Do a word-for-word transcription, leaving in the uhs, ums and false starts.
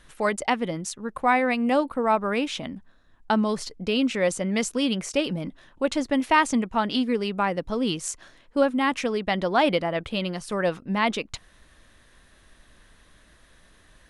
Ford's evidence requiring no corroboration, a most dangerous and misleading statement which has been fastened upon eagerly by the police, who have naturally been delighted at obtaining a sort of magic